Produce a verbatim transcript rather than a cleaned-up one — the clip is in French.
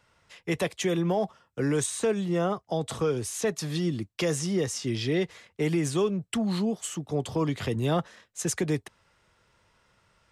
est actuellement le seul lien entre cette ville quasi assiégée et les zones toujours sous contrôle ukrainien. C'est ce que détaille